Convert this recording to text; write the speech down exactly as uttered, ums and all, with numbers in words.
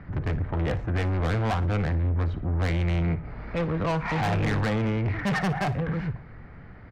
the day before yesterday we were in London and it was raining. It was awful. Heavy raining. It was